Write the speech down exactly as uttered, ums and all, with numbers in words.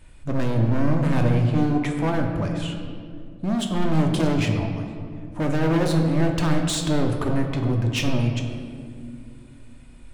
The main room had a huge fireplace, used only occasionally, for there was an airtight stove connected with the chimney